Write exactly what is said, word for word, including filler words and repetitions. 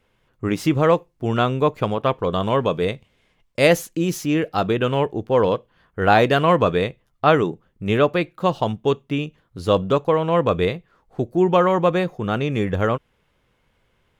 ৰিচিভাৰক পূৰ্ণাংগ ক্ষমতা প্ৰদানৰ বাবে এছ ই চিৰ আবেদনৰ ওপৰত ৰায়দানৰ বাবে আৰু নিৰপেক্ষ সম্পত্তি জব্দকৰণৰ বাবে শুকুৰবাৰৰ বাবে শুনানি নিৰ্ধাৰণ